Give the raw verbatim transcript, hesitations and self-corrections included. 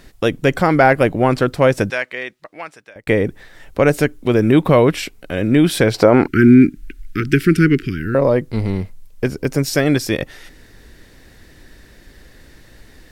like they come back like once or twice a decade, once a decade, but it's a, with a new coach, a new system, and a different type of player. Like mm-hmm. it's it's insane to see.